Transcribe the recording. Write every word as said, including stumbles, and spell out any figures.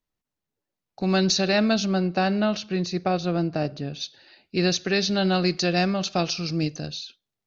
Començarem esmentant-ne els principals avantatges, i després n'analitzarem els falsos mites.